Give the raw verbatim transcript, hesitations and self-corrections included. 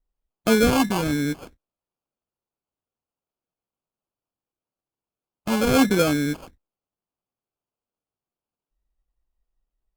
Arabians, Arabians.